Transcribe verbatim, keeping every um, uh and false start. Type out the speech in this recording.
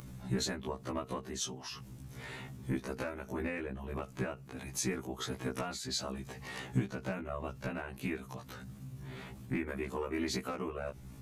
ja sen tuottama totisuus. Yhtä täynnä kuin eilen olivat teatterit, sirkukset ja tanssisalit, yhtä täynnä ovat tänään kirkot. Viime viikolla vilisi kaduilla ja